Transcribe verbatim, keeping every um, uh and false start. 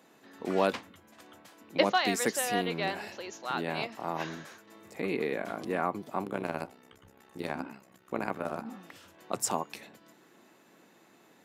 what if what I the ever sixteen say that again, please slap yeah, me. Um hey yeah, yeah, I'm I'm gonna yeah, gonna have a a talk.